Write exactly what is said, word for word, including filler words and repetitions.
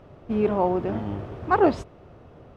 كتير هو ده. مرة